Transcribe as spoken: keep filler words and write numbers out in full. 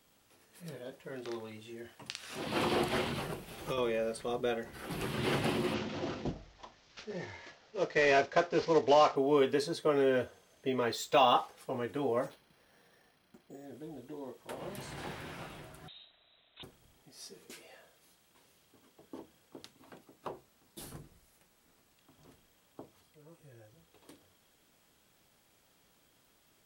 Yeah, that turns a little easier. Oh yeah, that's a lot better. There. Okay, I've cut this little block of wood. This is going to be my stop for my door. And bring the door across. Let's see.